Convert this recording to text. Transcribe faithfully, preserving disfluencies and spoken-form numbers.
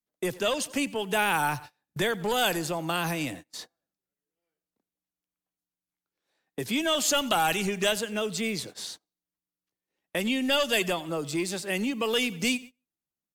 If those people die, their blood is on my hands. If you know somebody who doesn't know Jesus, and you know they don't know Jesus, and you believe deep